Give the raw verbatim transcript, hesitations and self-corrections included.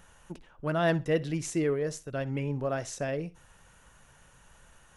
When I am deadly serious that I mean what I say.